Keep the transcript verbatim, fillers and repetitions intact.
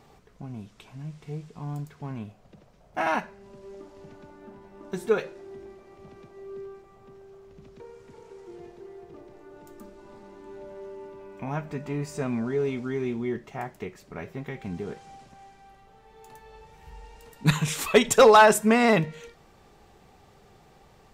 twenty. Can I take on twenty? Ah! Let's do it. I'll have to do some really, really weird tactics, but I think I can do it. Fight to last man!